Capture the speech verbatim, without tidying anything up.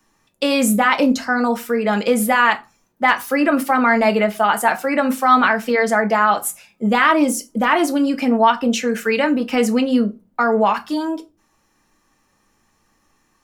is that internal freedom, is that that freedom from our negative thoughts, that freedom from our fears, our doubts. That is, that is when you can walk in true freedom, because when you are walking